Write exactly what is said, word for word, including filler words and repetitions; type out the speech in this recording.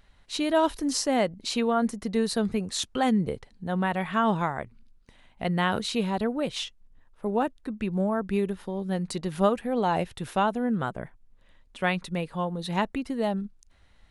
She had often said she wanted to do something splendid, no matter how hard. And now she had her wish, for what could be more beautiful than to devote her life to father and mother, trying to make home as happy to them